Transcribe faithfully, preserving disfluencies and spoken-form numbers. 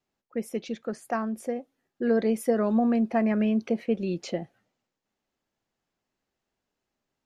Queste circostanze lo resero momentaneamente felice.